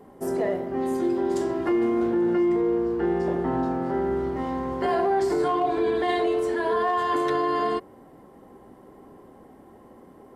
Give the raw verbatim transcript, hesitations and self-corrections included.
It's good. There were so many times.